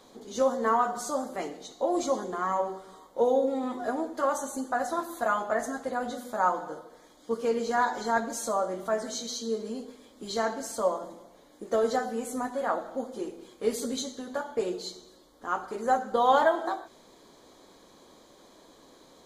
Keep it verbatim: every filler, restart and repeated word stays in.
jornal absorvente, ou jornal, ou um, é um troço assim, parece uma fralda, parece material de fralda, porque ele já, já absorve, ele faz o xixi ali e já absorve. Então eu já vi esse material, por quê? Ele substitui o tapete, tá? Porque eles adoram o tapete.